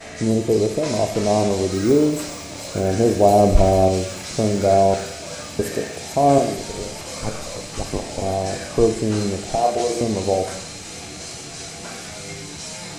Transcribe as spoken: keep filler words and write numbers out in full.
communicate with him off and on over the years, and his lab has turned out just a ton of uh, protein metabolism of all